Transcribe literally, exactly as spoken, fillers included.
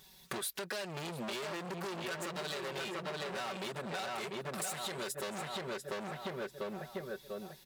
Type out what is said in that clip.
పుస్తకాన్ని నేనెందుకు ఇంకా చదవలేదని చదవలేదా మీద నాకే అసహ్యం వేస్తోంది అసహ్యం వేస్తోంది అసహ్యం వేస్తోంది అసహ్యం వేస్తోంది